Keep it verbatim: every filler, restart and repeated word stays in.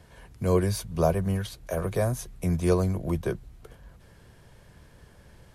Notice Vladimir's arrogance in dealing with the